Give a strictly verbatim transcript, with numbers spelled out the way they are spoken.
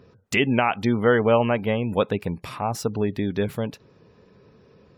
did not do very well in that game, what they can possibly do different.